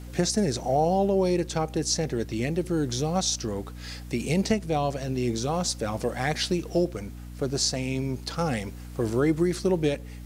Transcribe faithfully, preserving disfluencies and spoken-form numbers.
Piston is all the way to top dead center. At the end of your exhaust stroke, the intake valve and the exhaust valve are actually open for the same time, for a very brief little bit,